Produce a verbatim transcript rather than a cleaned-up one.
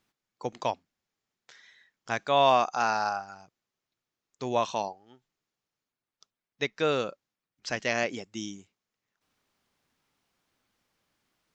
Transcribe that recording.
กลมกล่อมแล้วก็อ่าตัวของเดกเกอร์ใส่ใจรายละเอียดดี